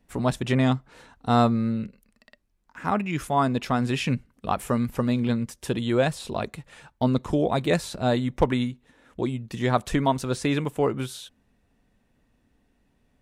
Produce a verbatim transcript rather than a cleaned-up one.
from West Virginia. Um, how did you find the transition, like from, from England to the U S, like on the court, I guess? Uh, you probably, what you did you have two months of a season before it was?